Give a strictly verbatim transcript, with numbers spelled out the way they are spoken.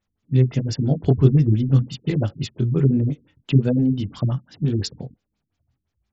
Il a été récemment proposé de l'identifier à l'artiste bolonais Giovanni di Fra Silvestro.